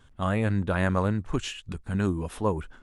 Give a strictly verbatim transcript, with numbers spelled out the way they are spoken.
I and Diamelen pushed the canoe afloat,